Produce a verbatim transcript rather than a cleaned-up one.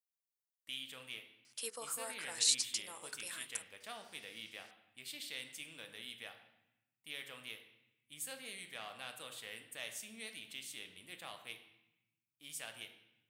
第一中列，以色列人的历史不仅是整个召会的预表，也是神经纶的预表。第二中列，以色列预表那做神在新约里之选民的召会。一小点，